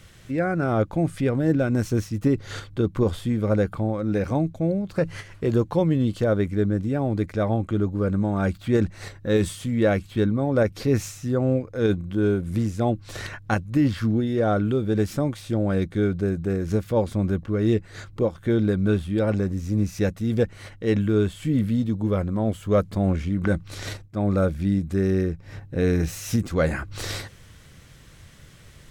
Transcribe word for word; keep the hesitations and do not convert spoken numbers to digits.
Yann a confirmé la nécessité de poursuivre les, les rencontres et de communiquer avec les médias en déclarant que le gouvernement actuel euh, suit actuellement la question euh, de visant à déjouer, à lever les sanctions et que de, des efforts sont déployés pour que les mesures, les initiatives et le suivi du gouvernement soient tangibles dans la vie des euh, citoyens.